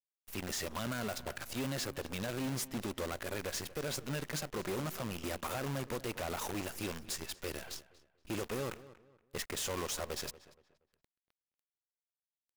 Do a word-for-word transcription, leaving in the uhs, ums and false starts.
Fin de semana, las vacaciones, a terminar el instituto, la carrera, si esperas a tener casa propia, una familia, a pagar una hipoteca, a la jubilación, si esperas. Y lo peor es que solo sabes esto.